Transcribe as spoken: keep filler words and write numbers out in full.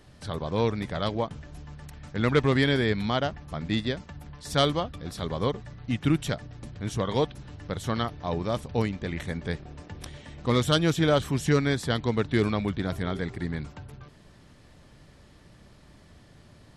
Salvador, Nicaragua. El nombre proviene de Mara, pandilla, Salva, El Salvador, y Trucha, en su argot, persona audaz o inteligente. Con los años y las fusiones se han convertido en una multinacional del crimen.